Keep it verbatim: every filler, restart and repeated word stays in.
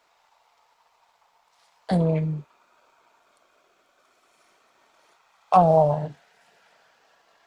Ừm. Ồ.